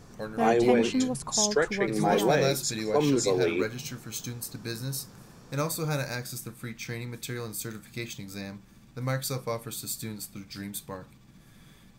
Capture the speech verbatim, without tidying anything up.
I went stretching my legs video, I showed you how to register for Students to Business and also how to access the free training material and certification exam that Microsoft offers to students through DreamSpark.